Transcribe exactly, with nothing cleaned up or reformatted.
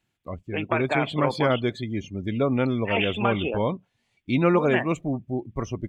Όχι, δεν έτσι έχει σημασία να το εξηγήσουμε. Δηλώνουν ένα λογαριασμό λοιπόν. Είναι ο λογαριασμός ναι. που, που προσωπικά